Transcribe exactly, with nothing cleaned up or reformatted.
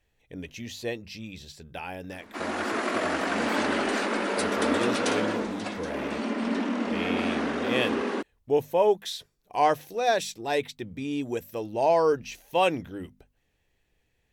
and that you sent Jesus to die on that cross at Calvary. In his name we pray. Amen. Well, folks, our flesh likes to be with the large fun group.